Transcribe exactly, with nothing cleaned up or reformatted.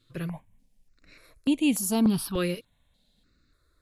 Idi iz zemlje svoje